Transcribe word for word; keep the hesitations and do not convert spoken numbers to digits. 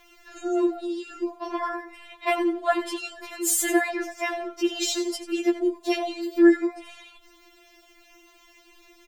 who you are, and what do you consider your foundation to be that will get you through?